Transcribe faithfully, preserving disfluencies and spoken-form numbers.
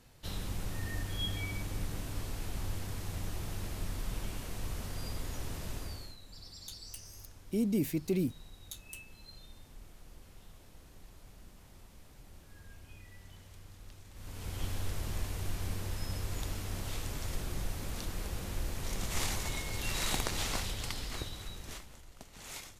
Ìdí Fitri.